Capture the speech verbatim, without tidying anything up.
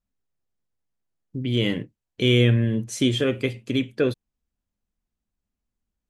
Bien. Em, sí, yo lo que es cripto